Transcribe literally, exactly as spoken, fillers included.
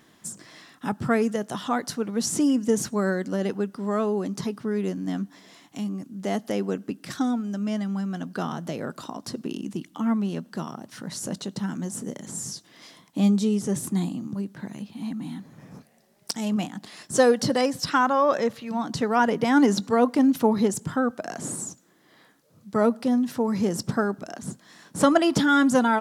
I pray that the hearts would receive this word, that it would grow and take root in them, and that they would become the men and women of God they are called to be, the army of God for such a time as this. In Jesus' name we pray. Amen. Amen. So today's title, if you want to write it down, is Broken for His Purpose. Broken for His Purpose. So many times in our